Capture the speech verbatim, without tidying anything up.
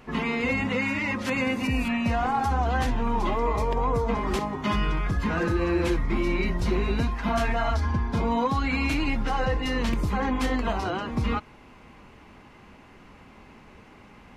तेरे बेरियानो जल बीच खड़ा कोई दर्शन ला।